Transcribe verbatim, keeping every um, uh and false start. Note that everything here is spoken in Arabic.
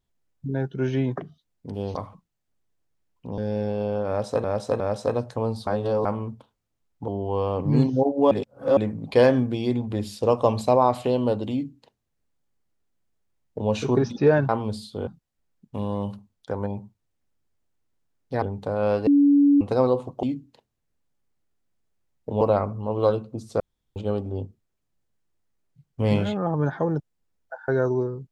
نيتروجين. جامد. صح. آه، أسأل أسأل أسألك كمان سؤال يا عم. هو مم. مين هو اللي اللي كان بيلبس رقم سبعة في ريال مدريد ومشهور بيه كريستيانو. متحمس؟ مم. تمام. يعني أنت أنت جامد أوي في الكورة ومرعب، ما بيقول عليك لسه مش جامد ليه؟ ماشي. آه، بنحاول نتابع حاجة